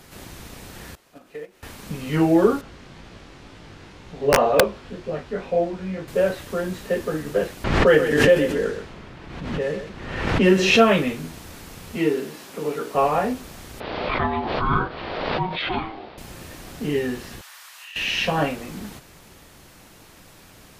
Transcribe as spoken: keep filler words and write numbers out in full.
Okay? Your love is like you're holding your best friend's teddy, or your best friend, your teddy bear. Okay? Is shining is the letter I. Is shining.